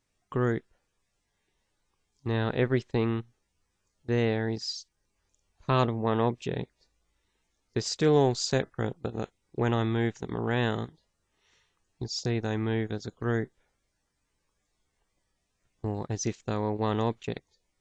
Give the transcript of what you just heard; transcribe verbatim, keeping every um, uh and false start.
group. Now everything there is part of one object. They're still all separate, but when I move them around, you see they move as a group, or as if they were one object.